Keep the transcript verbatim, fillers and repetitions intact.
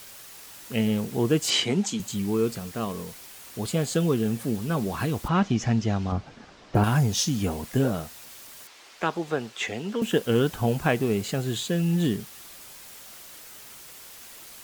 嗯，我的前几集我有讲到了，我现在身为人父，那我还有 party 参加吗？答案是有的，大部分全都是儿童派对，像是生日。